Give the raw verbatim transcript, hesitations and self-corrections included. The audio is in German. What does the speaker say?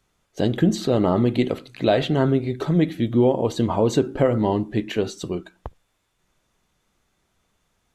Sein Künstlername geht auf die gleichnamige Comicfigur aus dem Hause Paramount Pictures zurück.